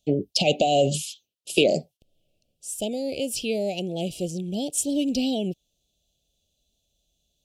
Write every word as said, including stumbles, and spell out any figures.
type of fear. Summer is here and life is not slowing down.